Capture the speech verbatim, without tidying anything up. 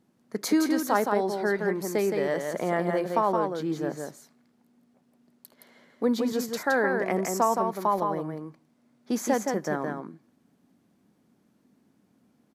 The two, the two disciples heard him say this, and, and they followed Jesus. Jesus. When Jesus, when Jesus turned and, and saw them following, he said, he said to them,